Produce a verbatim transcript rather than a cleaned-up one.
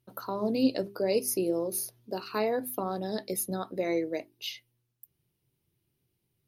A colony of grey seals, the higher fauna is not very rich.